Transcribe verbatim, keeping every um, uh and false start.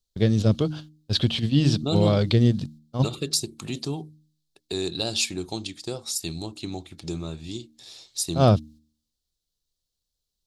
Organise un peu. Est-ce que tu vises Non, pour euh, non. gagner des... Non, Non? en fait, c'est plutôt, euh, là, je suis le conducteur, c'est moi qui m'occupe de ma vie, c'est Ah,